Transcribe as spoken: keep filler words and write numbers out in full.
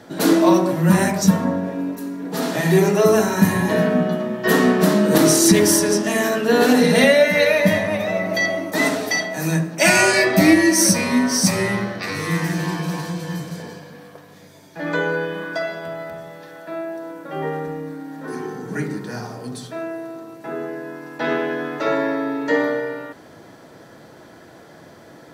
all correct and in the line, the sixes and the head and the A, B, C, C, read it out.